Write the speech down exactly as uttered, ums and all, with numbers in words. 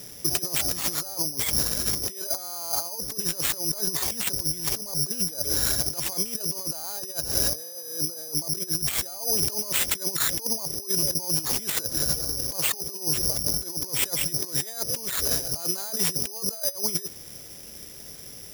porque nós precisávamos ter a, a autorização da justiça, porque existia uma briga da família dona da área, é, uma briga judicial, então nós tivemos todo um apoio do Tribunal de Justiça, passou pelo, pelo processo de projetos, análise toda, é um investimento.